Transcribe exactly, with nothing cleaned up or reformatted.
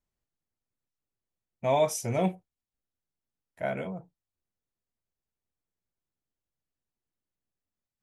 Nossa, não? Caramba.